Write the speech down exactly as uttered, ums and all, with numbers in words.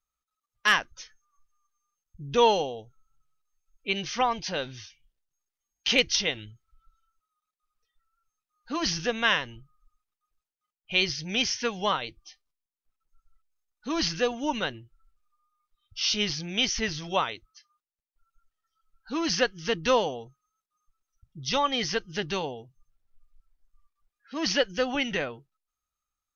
at, door, in front of, kitchen. Who's the man? He's Mister White. Who's the woman? She's Missus White. Who's at the door? Johnny's at the door. Who's at the window?